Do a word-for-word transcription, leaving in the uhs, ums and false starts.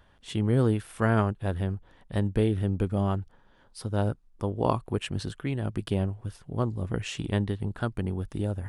She merely frowned at him and bade him begone, so that the walk which Missus Greenow began with one lover she ended in company with the other.